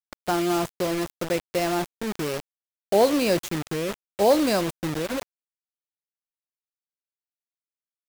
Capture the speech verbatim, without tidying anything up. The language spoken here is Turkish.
rahatsız olmasını bekleyemezsin ki. Olmuyor çünkü. Olmuyor musun diyorum.